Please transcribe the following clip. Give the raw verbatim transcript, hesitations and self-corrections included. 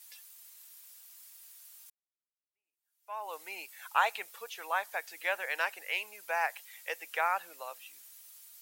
Follow me. I can put your life back together, and I can aim you back at the God who loves you.